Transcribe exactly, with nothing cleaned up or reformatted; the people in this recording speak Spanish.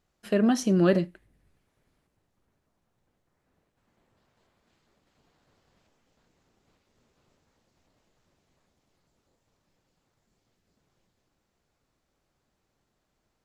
enfermas y mueren.